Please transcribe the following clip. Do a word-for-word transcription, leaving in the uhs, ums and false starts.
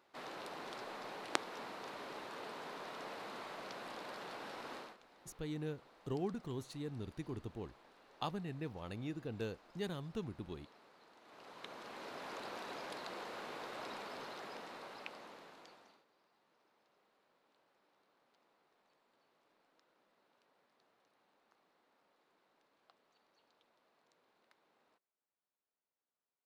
പയ്യന് road cross ചെയ്യാൻ നിർത്തിക്കൊടുത്തപ്പോൾ അവൻ എന്നെ വണങ്ങിയത് കണ്ട് ഞാൻ അന്തം വിട്ടുപോയി.